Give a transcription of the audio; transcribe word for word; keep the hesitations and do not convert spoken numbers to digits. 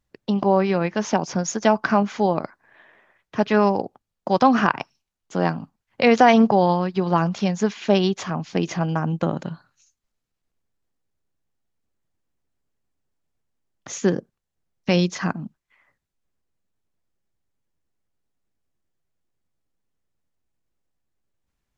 英国有一个小城市叫康沃尔，它就果冻海这样。因为在英国有蓝天是非常非常难得的。是非常。